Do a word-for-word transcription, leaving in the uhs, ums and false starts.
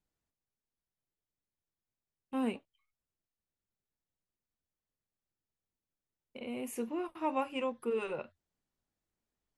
はい。えー、すごい幅広く。